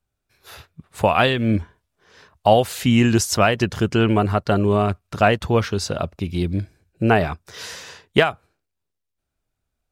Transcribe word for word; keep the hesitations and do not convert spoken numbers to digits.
vor allem auffiel, das zweite Drittel, man hat da nur drei Torschüsse abgegeben. Naja, ja,